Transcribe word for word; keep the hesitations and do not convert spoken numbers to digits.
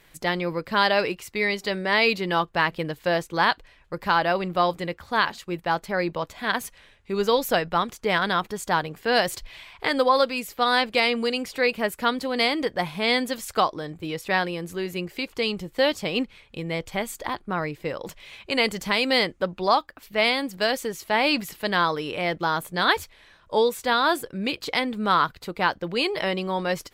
Daniel Ricciardo experienced a major knockback in the first lap. Ricciardo involved in a clash with Valtteri Bottas, who was also bumped down after starting first. And the Wallabies' five-game winning streak has come to an end at the hands of Scotland, the Australians losing fifteen to thirteen in their test at Murrayfield. In entertainment, the Block Fans versus Faves finale aired last night. All-stars Mitch and Mark took out the win, earning almost